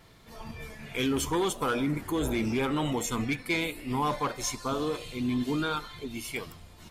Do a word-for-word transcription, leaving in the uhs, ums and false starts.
En los Juegos Paralímpicos de Invierno Mozambique no ha participado en ninguna edición.